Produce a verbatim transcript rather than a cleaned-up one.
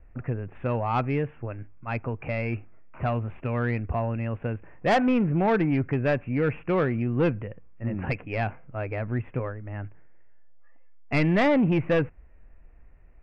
because it's so obvious when Michael Kay tells a story and Paul O'Neill says, that means more to you because that's your story, you lived it. And mm. it's like, yeah, like every story, man. And then he says,